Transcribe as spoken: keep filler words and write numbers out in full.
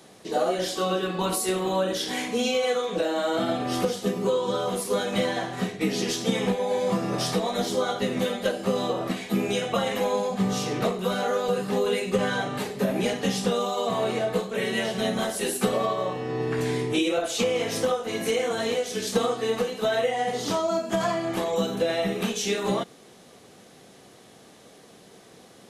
Считал я, что любовь всего лишь ерунда. Что ж ты голову сломя бежишь к нему? Что нашла ты в нем такого? Не пойму. Щенок дворовый хулиган. Да нет, ты что? Я был прилежный на все сто. И вообще, что ты делаешь и что ты вытворяешь? Молодая, молодая, ничего.